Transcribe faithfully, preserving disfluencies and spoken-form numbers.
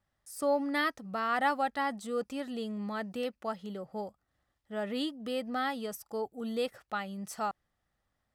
सोमनाथ बाह्रवटा ज्योतिर्लिङ्गमध्ये पहिलो हो र ऋग्वेदमा यसको उल्लेख पाइन्छ।